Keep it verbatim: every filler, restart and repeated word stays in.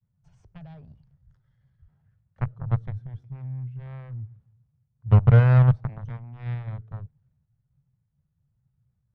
spadají? Tak obecně si myslím, že dobré, ale samozřejmě je to